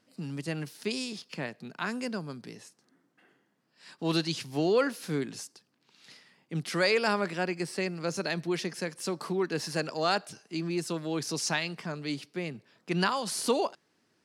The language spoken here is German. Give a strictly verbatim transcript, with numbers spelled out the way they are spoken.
mit deinen Fähigkeiten angenommen bist, wo du dich wohlfühlst. Im Trailer haben wir gerade gesehen, was hat ein Bursche gesagt, so cool, das ist ein Ort, irgendwie so, wo ich so sein kann, wie ich bin. Genau so